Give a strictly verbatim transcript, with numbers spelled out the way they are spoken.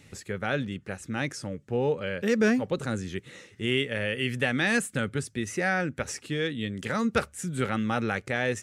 Parce que valent des placements qui ne sont pas, euh, eh ben. sont pas transigés. Et euh, évidemment, c'est un peu spécial parce qu'il y a une grande partie du rendement de la caisse